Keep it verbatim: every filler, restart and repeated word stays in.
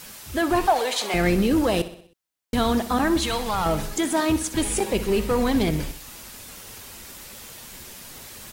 The revolutionary new way tone Arms You'll Love, designed specifically for women.